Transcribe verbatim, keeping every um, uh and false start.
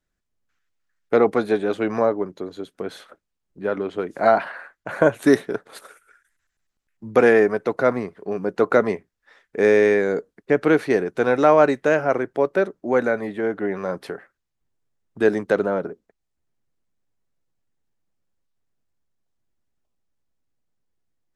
Pero pues ya, ya soy mago, entonces pues ya lo soy. Ah, sí. Breve, me toca a mí, uh, me toca a mí. Eh, ¿qué prefiere? ¿Tener la varita de Harry Potter o el anillo de Green Lantern? De Linterna Verde.